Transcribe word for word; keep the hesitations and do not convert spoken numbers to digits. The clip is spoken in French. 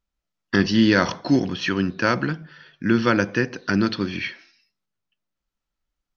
Un vieillard courbe sur une table leva la tête à notre vue.